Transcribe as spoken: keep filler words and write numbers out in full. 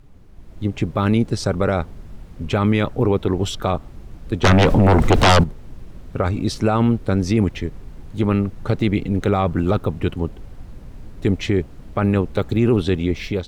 یِم چھِ بانی تہٕ سربراہ جامعہ عروۃ الوثقا تہٕ جامعہ ام الکتاب راہ اسلام تنظیمہٕ چھِ یِمن خطیب انقلاب لقب دیُتمُت. تِم چھِ پننیو تقریرو ذریعہ شیعہ